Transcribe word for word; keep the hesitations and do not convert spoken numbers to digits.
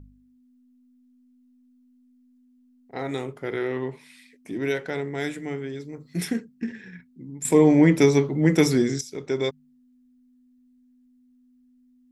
Ah, não, cara, eu quebrei a cara mais de uma vez, mano. Foram muitas, muitas vezes, até dar